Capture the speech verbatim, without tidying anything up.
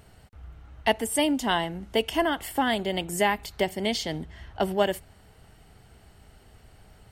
At the same time, they cannot find an exact definition of what a